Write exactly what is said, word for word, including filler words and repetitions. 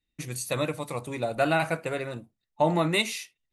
مش بتستمر فتره طويله، ده اللي انا خدت بالي منه. هم مش